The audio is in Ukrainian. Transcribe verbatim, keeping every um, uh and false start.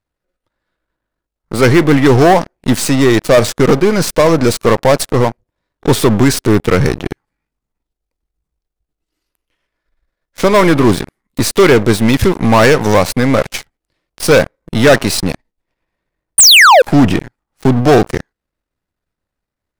Загибель його і всієї царської родини стала для Скоропадського особистою трагедією. Шановні друзі, історія без міфів має власний мерч. Це якісні худі, футболки,